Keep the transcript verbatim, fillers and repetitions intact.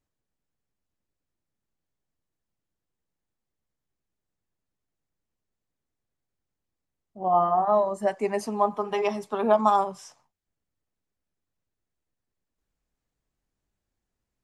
Wow, o sea, tienes un montón de viajes programados.